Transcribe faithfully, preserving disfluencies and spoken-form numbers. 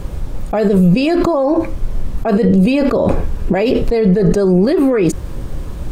are the vehicle, are the vehicle, right? They're the deliveries.